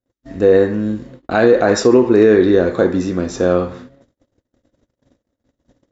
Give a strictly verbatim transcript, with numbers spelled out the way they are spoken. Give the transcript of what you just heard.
then I I solo player already I quite busy myself